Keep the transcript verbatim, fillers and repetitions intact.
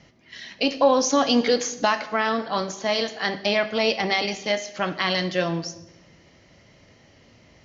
It also includes background on sales and airplay analysis from Alan Jones.